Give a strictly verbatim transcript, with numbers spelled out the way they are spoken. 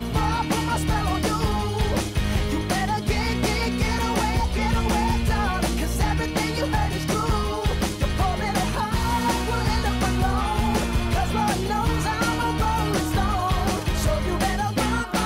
I'll put my spell on you. You better get, get, get away, get away, darling, 'cause everything you heard is true. Your poor little heart will end up alone, 'cause Lord knows I'm a rolling stone. So you better run,